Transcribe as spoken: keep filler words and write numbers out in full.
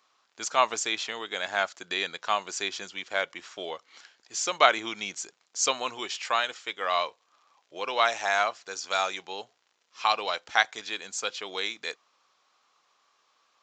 this conversation we're going to have today and the conversations we've had before is somebody who needs it. Someone who is trying to figure out, what do I have that's valuable? How do I package it in such a way that